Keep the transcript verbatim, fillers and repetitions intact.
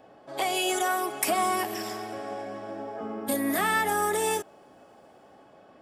And you don't care, and I